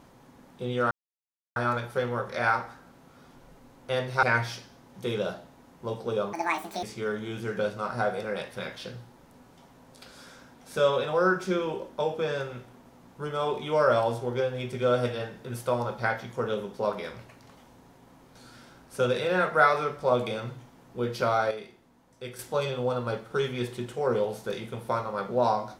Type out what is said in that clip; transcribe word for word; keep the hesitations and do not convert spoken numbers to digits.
in your Ionic Framework app and cache data locally on the device in case your user does not have internet connection. So in order to open remote U R Ls, we're going to need to go ahead and install an Apache Cordova plugin. So the in-app browser plugin, which I explained in one of my previous tutorials that you can find on my blog,